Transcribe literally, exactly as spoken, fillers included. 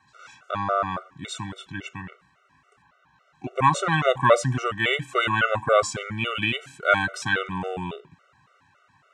Uh, isso é muito triste pra mim. O próximo Animal Crossing que eu joguei foi o Animal Crossing New Leaf, uh, que saiu no